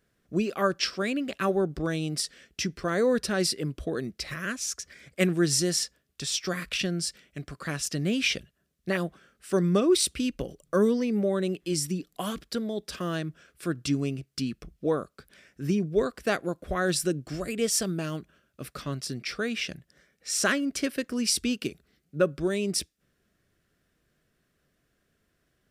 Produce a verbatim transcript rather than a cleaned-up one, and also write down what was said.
We are training our brains to prioritize important tasks and resist distractions and procrastination. Now, for most people, early morning is the optimal time for doing deep work, the work that requires the greatest amount of concentration. Scientifically speaking, the brain's